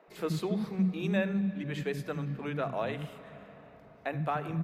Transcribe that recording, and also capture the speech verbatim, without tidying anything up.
versuchen Ihnen, liebe Schwestern und Brüder, euch ein paar